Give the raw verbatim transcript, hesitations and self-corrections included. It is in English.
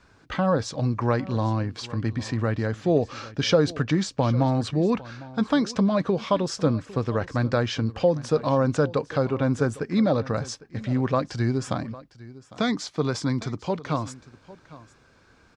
Paris on Great Lives from B B C Radio four. The show's produced by Miles Ward, and thanks to Michael Huddleston for the recommendation. Pods at r n z dot co dot n z is the email address if you would like to do the same. Thanks for listening to the podcast.